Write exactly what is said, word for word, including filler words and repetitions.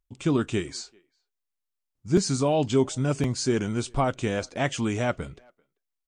Killer case. This is all jokes. Nothing said in this podcast actually happened.